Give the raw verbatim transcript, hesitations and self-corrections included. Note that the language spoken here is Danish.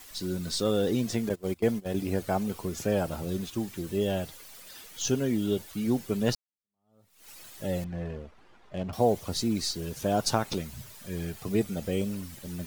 tiderne, så er en ting, der går igennem alle de her gamle koryfærer, der har været inde i studiet, det er, at sønderjyder, de jubler næsten meget af en, øh, af en hård, præcis, øh, færre tackling øh, på midten af banen, end man